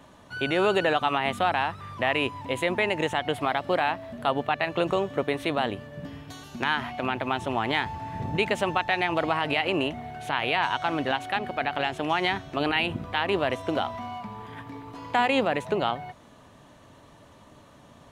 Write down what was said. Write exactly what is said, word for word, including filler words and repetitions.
Idewo Gedaloka Maheswara dari S M P Negeri satu Semarapura, Kabupaten Klungkung, Provinsi Bali. Nah, teman-teman semuanya, di kesempatan yang berbahagia ini, saya akan menjelaskan kepada kalian semuanya mengenai tari baris tunggal. Tari baris tunggal